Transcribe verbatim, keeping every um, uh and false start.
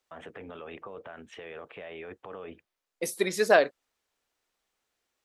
avance tecnológico tan severo que hay hoy por hoy. Es triste saber